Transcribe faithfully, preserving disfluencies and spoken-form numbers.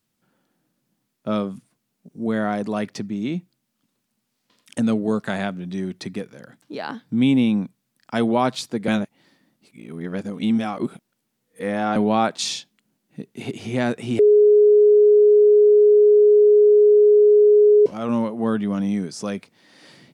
of where I'd like to be and the work I have to do to get there. Yeah. Meaning, I watch the guy that we read the email. Yeah, I watch. He he. Has, he I don't know what word you want to use. Like,